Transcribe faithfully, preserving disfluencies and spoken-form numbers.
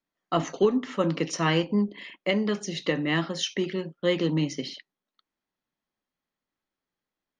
Aufgrund von Gezeiten ändert sich der Meeresspiegel regelmäßig.